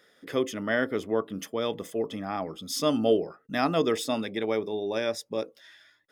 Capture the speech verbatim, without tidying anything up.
Coach in America is working twelve to fourteen hours and some more. Now, I know there's some that get away with a little less, but